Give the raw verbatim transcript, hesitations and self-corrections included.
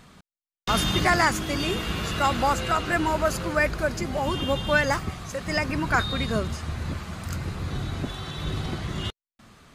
Hospital आसती stop bus stop रे मो बस को वेट करछि बहुत भोक होला से लगी मु काकुड़ी खाऊछि।